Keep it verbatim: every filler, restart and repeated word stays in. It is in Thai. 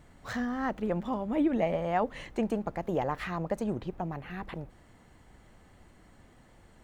ค่ะเตรียมพร้อมไว้อยู่แล้วจริงๆปกติราคามันก็จะอยู่ที่ประมาณ ห้าพัน